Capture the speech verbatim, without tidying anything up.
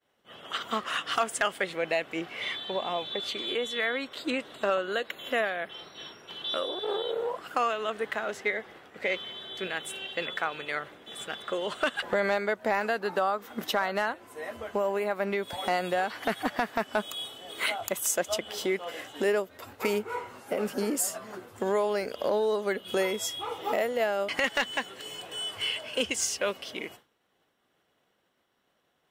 How, how selfish would that be? Wow, but she is very cute though. Look at her. Oh, how I love the cows here. Okay, do not step in the cow manure. It's not cool. Remember Panda, the dog from China? Well, we have a new panda. It's such a cute little puppy, and he's rolling all over the place. Hello. He's so cute.